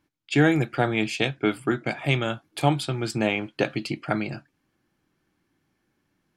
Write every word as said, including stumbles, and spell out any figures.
During the premiership of Rupert Hamer, Thompson was named Deputy Premier.